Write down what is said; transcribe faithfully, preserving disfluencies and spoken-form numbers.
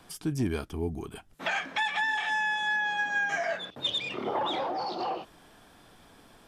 девяносто девятого года.